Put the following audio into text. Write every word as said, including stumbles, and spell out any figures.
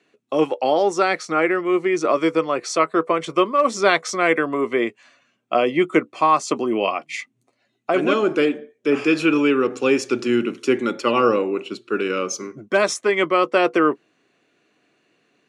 of all Zack Snyder movies, other than like Sucker Punch, the most Zack Snyder movie uh, you could possibly watch. I, I know they, they digitally replaced the dude of Tig Notaro, which is pretty awesome. Best thing about that, they're